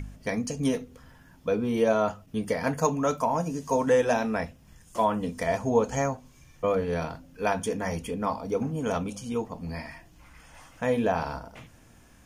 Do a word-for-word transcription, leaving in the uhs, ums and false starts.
gánh trách nhiệm. Bởi vì uh, những kẻ ăn không nó có những cái cô đê la này, còn những kẻ hùa theo rồi uh, làm chuyện này chuyện nọ giống như là Michio Phạm Ngà hay là